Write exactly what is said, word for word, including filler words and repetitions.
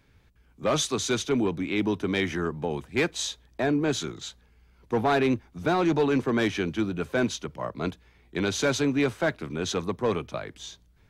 Thus, the system will be able to measure both hits and misses, providing valuable information to the Defense Department in assessing the effectiveness of the prototypes.